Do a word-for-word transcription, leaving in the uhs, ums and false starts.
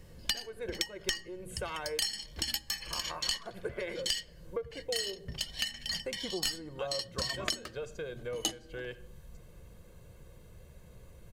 That was it. It was like an inside ha ha ha thing. But people, I think people really love drama. Just to, just to know history.